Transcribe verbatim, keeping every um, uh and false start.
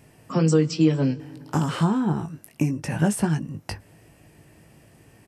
konsultieren. Aha, interessant.